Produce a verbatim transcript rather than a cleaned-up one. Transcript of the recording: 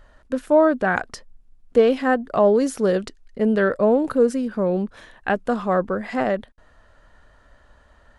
Before that, they had always lived in their own cozy home at the harbor head.